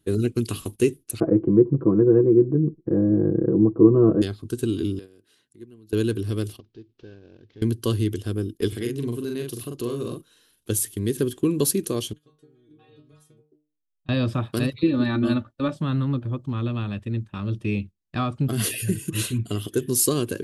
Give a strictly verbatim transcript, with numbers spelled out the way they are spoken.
لذلك انت حطيت كمية مكونات غالية جدا، آه ومكرونة يعني حطيت ال ال جبنة موتزاريلا بالهبل، حطيت آه، كريمة طهي بالهبل. الحاجات دي المفروض ان هي بتتحط ورا، اه بس كميتها بتكون بسيطة عشان ايوه صح، فانت ايه يعني انا اه كنت بسمع ان هم بيحطوا معلقه معلقتين، انت عملت ايه؟ اوعى تكون كنت انا حطيت نصها